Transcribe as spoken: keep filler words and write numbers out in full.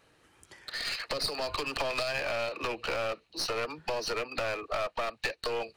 បាទសូមអរគុណផងដែរលោកសរឹមបងសរឹមដែលបានតាក់ទង